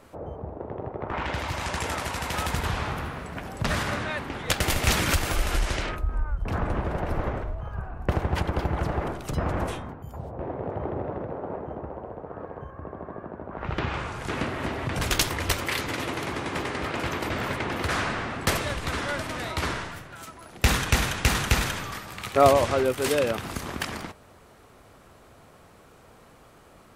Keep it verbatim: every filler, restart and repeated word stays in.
Ja, hade jag för det, ja.